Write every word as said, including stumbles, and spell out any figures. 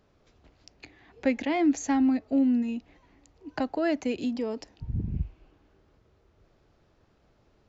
поиграем в самый умный какой это идет